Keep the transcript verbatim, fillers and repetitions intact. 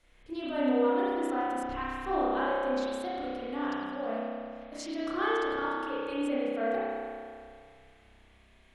Can you blame a woman whose life is packed full of other things she simply cannot avoid if she declines to complicate things any further?